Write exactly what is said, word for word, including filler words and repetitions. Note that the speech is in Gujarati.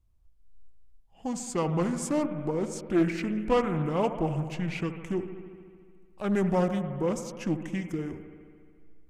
હું સમયસર બસ સ્ટેશન પર ન પહોંચી શક્યો અને મારી બસ ચૂકી ગયો.